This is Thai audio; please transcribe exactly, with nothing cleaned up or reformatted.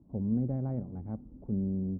ผมไม่ได้ไล่หรอกนะครับคุณ